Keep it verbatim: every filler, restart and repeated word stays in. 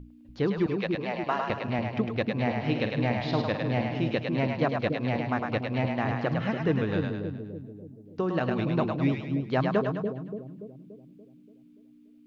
Chéo dung gạch ngang ba gạch ngang trúc gạch ngang hay gạch ngang sau gạch ngang khi gạch ngang giam gạch ngang mặt gạch ngang na chấm html. Tôi là Nguyễn Ngọc Duy, giám đốc.